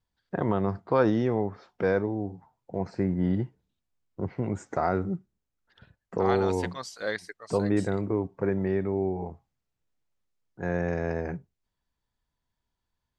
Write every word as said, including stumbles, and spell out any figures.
É, mano, tô aí, eu espero conseguir um estágio. Ah, não, você Tô, consegue, você tô consegue sim. mirando primeiro